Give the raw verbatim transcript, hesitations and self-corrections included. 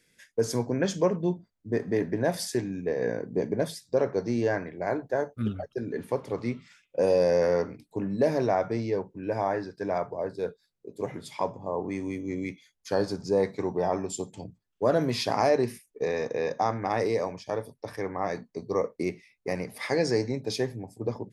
بس ما كناش برضو ب... ب... بنفس ال... ب... بنفس الدرجة دي. يعني العيال بتاعت امم. بتاعت الفترة دي آه كلها لعبية، وكلها عايزة تلعب وعايزة تروح لأصحابها، وي وي وي وي مش عايزة تذاكر وبيعلوا صوتهم. وأنا مش عارف آه آه، أعمل معاه إيه، أو مش عارف أتخذ معاه إجراء إيه. يعني في حاجة زي دي أنت شايف المفروض آخد